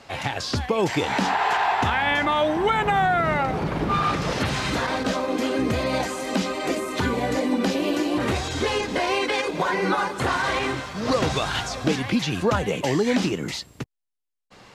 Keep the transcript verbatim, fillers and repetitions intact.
has spoken. I'm a winner! My loneliness is killing me. Hit me, baby, one more time. Robots, rated P G, Friday, only in theaters.